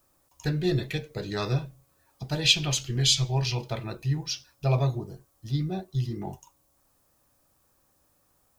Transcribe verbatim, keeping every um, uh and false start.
També en aquest període apareixen els primers sabors alternatius de la beguda: llima i llimó.